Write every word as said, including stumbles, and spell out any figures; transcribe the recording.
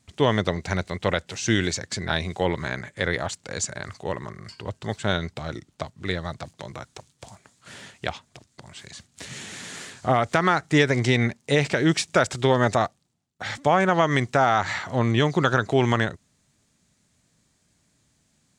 tuomiota, mutta hänet on todettu syylliseksi näihin kolmeen eri asteeseen kuoleman tuottamukseen tai ta- lievään tappoon tai tappoon. Ja tappoon siis. Tämä tietenkin ehkä yksittäistä tuomiota painavammin tämä on jonkunnäköinen kulmani